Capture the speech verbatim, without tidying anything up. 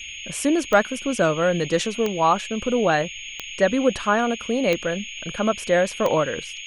As soon as breakfast was over and the dishes were washed and put away, Debbie would tie on a clean apron and come upstairs for orders.